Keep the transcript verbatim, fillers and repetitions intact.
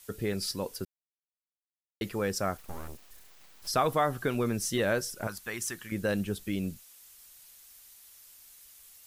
European slot to take away South Africa. South African women's C S has basically then just been